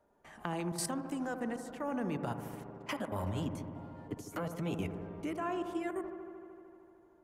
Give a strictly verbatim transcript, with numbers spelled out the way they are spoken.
I'm something of an astronomy buff. Hello, mate. It's nice to meet you. Did I hear